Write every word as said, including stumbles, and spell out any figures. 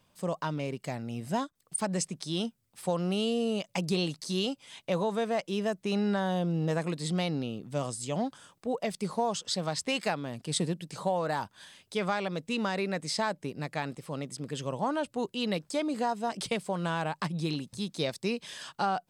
Αφροαμερικανίδα, φανταστική, φωνή αγγελική. Εγώ βέβαια είδα την ε, μεταγλωτισμένη version που ευτυχώς σεβαστήκαμε και σε αυτή τη χώρα και βάλαμε τη Μαρίνα τη Σάτη να κάνει τη φωνή της μικρής Γοργόνας, που είναι και μηγάδα και φωνάρα αγγελική και αυτή. Ε,